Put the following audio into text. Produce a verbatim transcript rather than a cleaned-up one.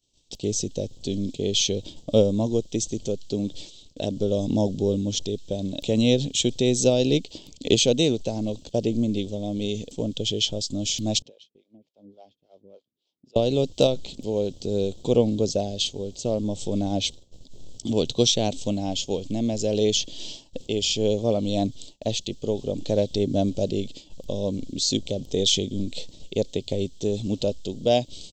készítettünk, és magot tisztítottunk. Ebből a magból most éppen kenyérsütés zajlik, és a délutánok pedig mindig valami fontos és hasznos mesterség megtanulásával zajlottak. Volt korongozás, volt szalmafonás, volt kosárfonás, volt nemezelés, és valamilyen esti program keretében pedig a szűkebb térségünk értékeit mutattuk be.